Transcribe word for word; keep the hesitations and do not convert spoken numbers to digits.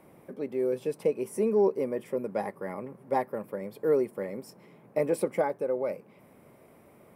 simply do is just take a single image from the background, background frames, early frames, and just subtract it away.